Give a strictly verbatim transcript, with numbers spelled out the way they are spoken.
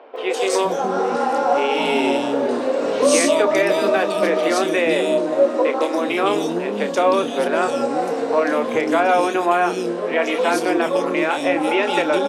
Y siento que es una expresión de, de comunión entre todos, ¿verdad? Con lo que cada uno va realizando en la comunidad, en bien de las